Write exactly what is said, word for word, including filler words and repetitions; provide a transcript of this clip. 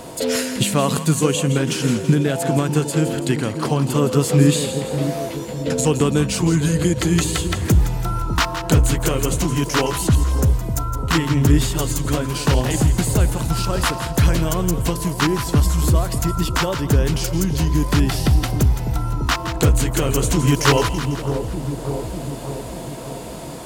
Ich verachte solche Menschen, nen ernst gemeinter Tipp, Digga, konter das nicht, sondern entschuldige dich. Ganz egal, was du hier droppst, gegen mich hast du keine Chance. Ey, du bist einfach nur scheiße, keine Ahnung, was du willst, was du sagst, geht nicht klar, Digga, entschuldige dich. Ganz egal, was du hier droppst.